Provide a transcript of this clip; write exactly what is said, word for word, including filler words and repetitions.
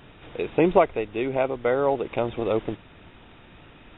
It seems like they do have a barrel that comes with open